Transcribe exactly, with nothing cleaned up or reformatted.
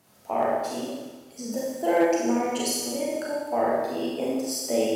Party is the third largest political party in the state.